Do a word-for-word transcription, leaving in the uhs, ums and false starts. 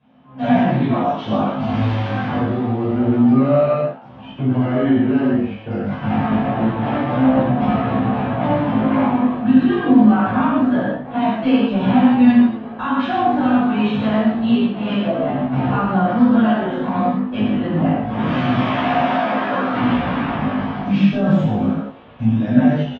Bütün bunlar hamısı həftə-iki hər gün axşam saat beşdən yeddiyə qədər Azadlıq Radyosunun efirində. İşdən sonra dinləmək